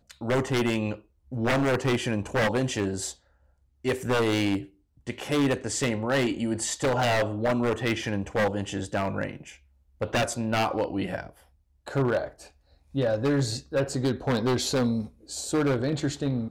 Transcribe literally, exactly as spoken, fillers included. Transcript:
rotating one rotation in twelve inches, if they decayed at the same rate, you would still have one rotation in twelve inches downrange. But that's not what we have. Correct. Yeah, there's that's a good point. There's some sort of interesting